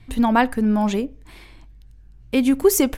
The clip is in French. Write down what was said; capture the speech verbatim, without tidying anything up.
plus normal que de manger. Et du coup, c'est